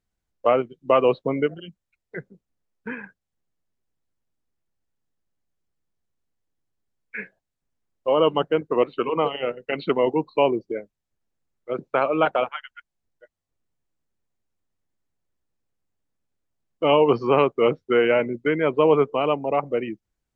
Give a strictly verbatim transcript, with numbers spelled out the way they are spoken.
بعد بعد عثمان ديمبلي. هو لما كان في برشلونة ما كانش موجود خالص يعني. بس هقول لك على حاجة. اه بالظبط، بس يعني الدنيا ظبطت معاه لما راح باريس.